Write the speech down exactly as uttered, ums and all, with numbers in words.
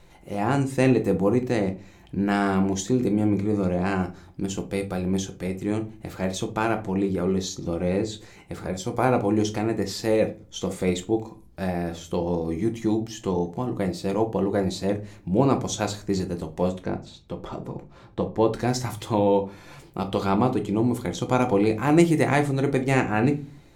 Εάν θέλετε μπορείτε να μου στείλετε μια μικρή δωρεά μέσω PayPal ή μέσω Patreon. Ευχαριστώ πάρα πολύ για όλες τις δωρεές. Ευχαριστώ πάρα πολύ όσοι κάνετε share στο Facebook, στο YouTube, στο που αλλού κάνει share, όπου αλλού κάνει share. Μόνο από εσάς χτίζεται το podcast, το, το, το podcast από το, από το γαμάτο κοινό μου. Ευχαριστώ πάρα πολύ. Αν έχετε iPhone, ρε παιδιά, αν